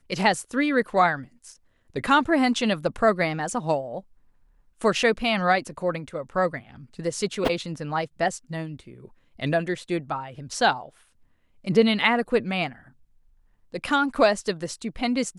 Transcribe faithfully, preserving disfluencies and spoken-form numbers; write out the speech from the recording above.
It has three requirements: the comprehension of the program as a whole, for Chopin writes according to a program, to the situations in life best known to and understood by himself, and in an adequate manner. The conquest of the stupendous